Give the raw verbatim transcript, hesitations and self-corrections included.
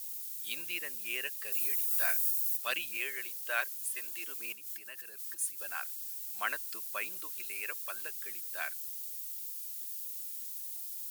இந்திரன் ஏறக் கரியளித்தார். பரி ஏழளித்தார் செந்திருமேனி தினகரற்கு சிவனார். மணத்து பைந்துகிலேற பல்லக்களித்தார்.